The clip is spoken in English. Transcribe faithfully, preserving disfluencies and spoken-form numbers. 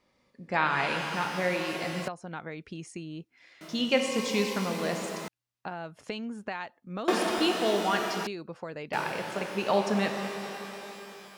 guy, not very, and he's also not very P C. He gets to choose from a list of things that most people want to do before they die. It's like the ultimate